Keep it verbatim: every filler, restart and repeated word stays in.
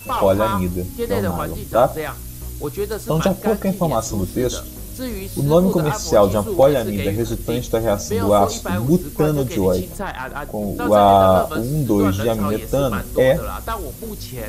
Olha, Nida, é o Nylon, tá? Então, de acordo com a informação do texto, o nome comercial de uma poliamida resultante da reação do ácido butanodioico com o A um dois diaminetano é